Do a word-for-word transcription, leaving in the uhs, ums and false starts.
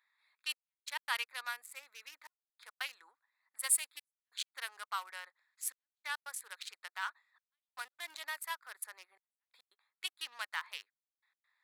तिच्या कार्यक्रमांचे विविध मुख्य पैलू जसे की सुरक्षित रंग पावडर, सुरक्षा व सुरक्षितता, मनोरंजनाचा खर्च निघण्यासाठी ती किंमत आहे.